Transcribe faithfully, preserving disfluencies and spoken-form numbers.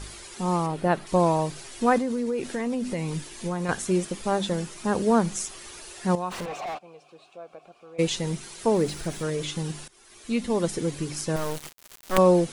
Ah, that ball. Why did we wait for anything? Why not seize the pleasure at once? How often is happiness destroyed by preparation, foolish preparation? You told us it would be so. Oh,